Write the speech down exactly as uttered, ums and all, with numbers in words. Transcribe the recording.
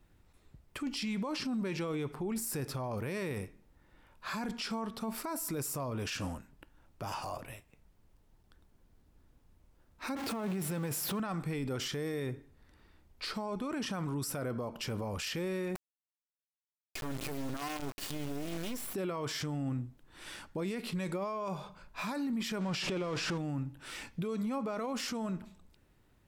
تو جیباشون به جای پول ستاره، هر چهار تا فصل سالشون بهاره. حتی اگه زمستونم پیداشه، چادرشم رو سر باغچه واشه، چون که اونا کیلویی نیست دلاشون، با یک نگاه حل میشه مشکلاشون. دنیا براشون